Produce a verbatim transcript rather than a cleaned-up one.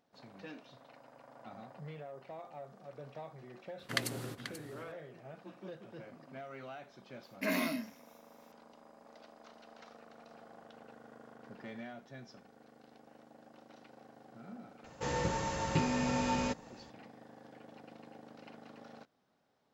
Temps. Uh-huh. You mean I were talk I've, I've been talking to your chest muscles instead of your brain, huh? Okay. Now relax the chest muscles. Okay, now tense them. Ah.